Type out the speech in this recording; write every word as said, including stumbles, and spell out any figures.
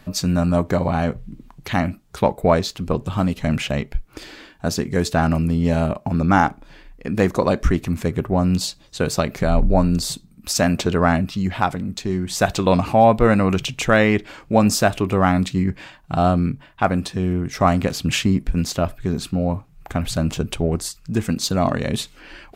and then they'll go out counterclockwise to build the honeycomb shape as it goes down on the uh, on the map. They've got like pre-configured ones, so it's like uh, one's centered around you having to settle on a harbor in order to trade, one settled around you um, having to try and get some sheep and stuff because it's more kind of centered towards different scenarios.